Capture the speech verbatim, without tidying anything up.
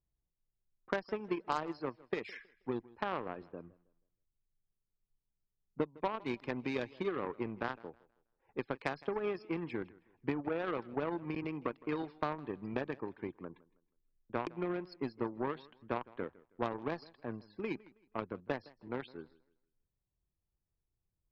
Pressing the eyes of fish will paralyze them. The body can be a hero in battle. If a castaway is injured, beware of well-meaning but ill-founded medical treatment. Ignorance is the worst doctor, while rest and sleep are the best nurses.